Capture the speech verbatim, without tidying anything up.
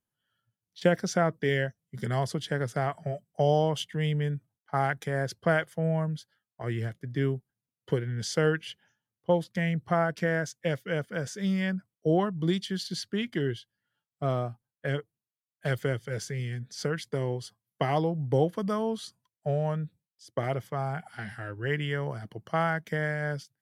Check us out there. You can also check us out on all streaming podcast platforms. All you have to do, put in the search, Post Game Podcast, F F S N, or Bleachers to Speakers, uh, F F S N. Search those. Follow both of those on Spotify, iHeartRadio, Apple Podcasts,